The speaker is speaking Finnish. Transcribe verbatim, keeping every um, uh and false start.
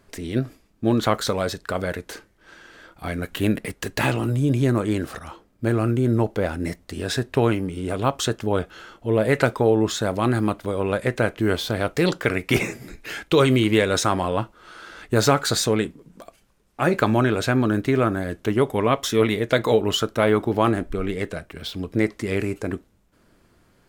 Tiin mun saksalaiset kaverit ainakin, että täällä on niin hieno infra. Meillä on niin nopea netti ja se toimii ja lapset voi olla etäkoulussa ja vanhemmat voi olla etätyössä ja telkkarikin toimii vielä samalla. Ja Saksassa oli aika monilla semmoinen tilanne, että joko lapsi oli etäkoulussa tai joku vanhempi oli etätyössä, mutta netti ei riittänyt